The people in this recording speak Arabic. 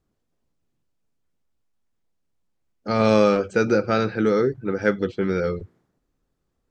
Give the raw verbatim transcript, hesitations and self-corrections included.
اه تصدق فعلا حلو قوي، انا بحب الفيلم ده قوي.